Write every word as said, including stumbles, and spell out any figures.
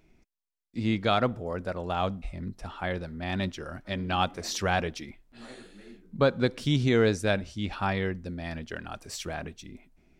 He got a board that allowed him to hire the manager and not the strategy. But the key here is that he hired the manager, not the strategy.